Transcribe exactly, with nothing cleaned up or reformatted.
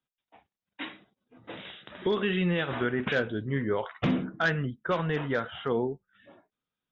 Originaire de l'État de New York, Annie Cornelia Shaw